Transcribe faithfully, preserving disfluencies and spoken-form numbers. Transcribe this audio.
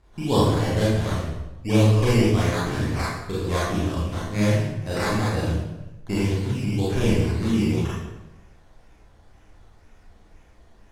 Hy vọng hai bên yang kê bài học thực tập được gọi điện thoại tập nghe ở trong gia đình thì một kê là cái gì